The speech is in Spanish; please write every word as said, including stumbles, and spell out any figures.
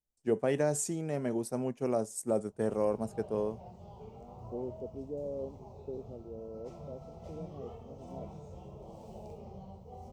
Yo para ir al cine me gustan mucho las, las de terror más que todo. Pues te pilló, te salió, estás en cine nuevo, cine nuevo.